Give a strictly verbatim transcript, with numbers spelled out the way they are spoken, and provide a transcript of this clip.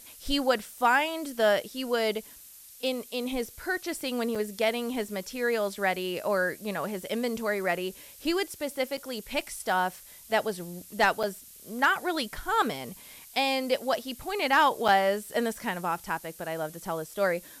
he would find the, he would, in, in his purchasing, when he was getting his materials ready or, you know, his inventory ready, he would specifically pick stuff that was, that was not really common. And what he pointed out was, and this is kind of off topic, but I love to tell this story.